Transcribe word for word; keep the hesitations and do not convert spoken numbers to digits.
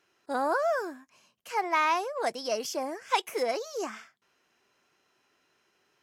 哦，看来我的眼神还可以呀。